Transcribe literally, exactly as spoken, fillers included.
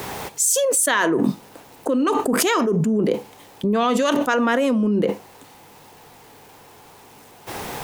Sine Saloum ko nokku kewɗo duunde ñoojor palmarin munde